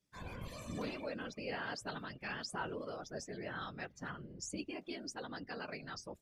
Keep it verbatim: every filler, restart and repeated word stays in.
Muy buenos días, Salamanca. Saludos de Silvia Merchant. Sigue aquí en Salamanca la reina Sofía.